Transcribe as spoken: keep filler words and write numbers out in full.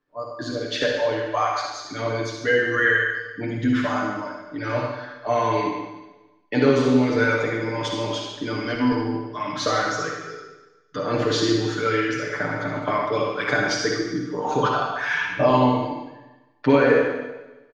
is going to check all your boxes. You know, it's very rare when you do find one, you know. Um, and those are the ones that I think are the most, most, you know, memorable, um, besides like the, the unforeseeable failures that kind of kind of pop up, that kind of stick with you for a while. Um, but